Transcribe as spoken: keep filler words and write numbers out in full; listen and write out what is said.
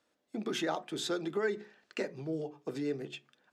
You can push it up to a certain degree to get more of the image.